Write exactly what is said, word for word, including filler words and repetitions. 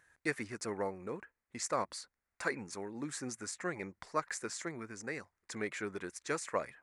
If he hits a wrong note, he stops, tightens or loosens the string and plucks the string with his nail to make sure that it's just right.